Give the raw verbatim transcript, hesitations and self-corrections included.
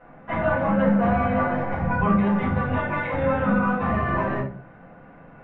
Porque si tendría que ir,